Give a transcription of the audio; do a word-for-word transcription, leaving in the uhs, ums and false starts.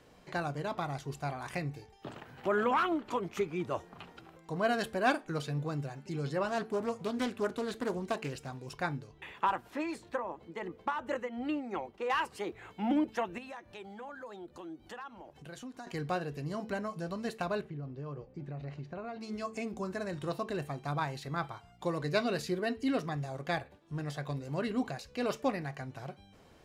calavera para asustar a la gente. ¡Pues lo han conseguido! Como era de esperar, los encuentran y los llevan al pueblo donde el tuerto les pregunta qué están buscando. Al registro del padre del niño, que hace muchos días que no lo encontramos. Resulta que el padre tenía un plano de donde estaba el filón de oro, y tras registrar al niño encuentran el trozo que le faltaba a ese mapa, con lo que ya no les sirven y los manda a ahorcar, menos a Condemor y Lucas, que los ponen a cantar.